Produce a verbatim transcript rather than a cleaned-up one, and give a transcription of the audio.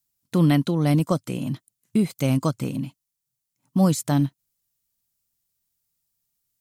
Tunnen tulleeni kotiin, yhteen kotiini. Muistan,